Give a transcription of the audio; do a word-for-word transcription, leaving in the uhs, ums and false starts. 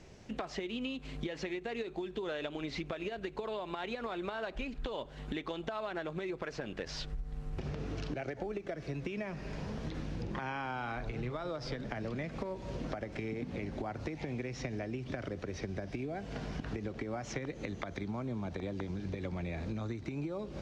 Pacerini y al secretario de Cultura de la Municipalidad de Córdoba, Mariano Almada, que esto le contaban a los medios presentes. La República Argentina ha elevado hacia a la UNESCO para que el cuarteto ingrese en la lista representativa de lo que va a ser el patrimonio inmaterial de, de la humanidad. Nos distinguió